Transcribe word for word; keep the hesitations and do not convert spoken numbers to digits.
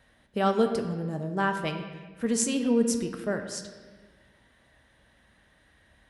They all looked at one another, laughing, for to see who would speak first.